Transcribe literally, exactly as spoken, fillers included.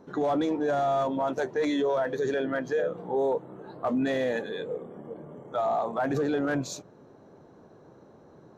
warning मान सकते हैं कि जो एंटी सोशल एलिमेंट्स है वो अपने एंटी सोशल एलिमेंट्स